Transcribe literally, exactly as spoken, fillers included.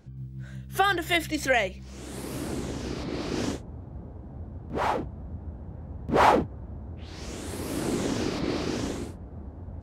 Found a fifty-three.